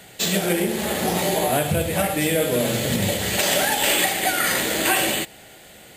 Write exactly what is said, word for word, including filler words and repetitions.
Vai pra derradeira agora.